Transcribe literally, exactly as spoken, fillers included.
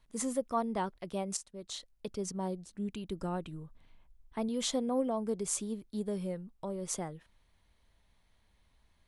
This is the conduct against which it is my duty to guard you, and you shall no longer deceive either him or yourself.